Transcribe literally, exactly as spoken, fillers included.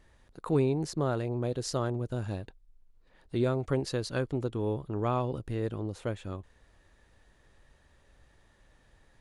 The queen, smiling, made a sign with her head. The young princess opened the door, and Raoul appeared on the threshold.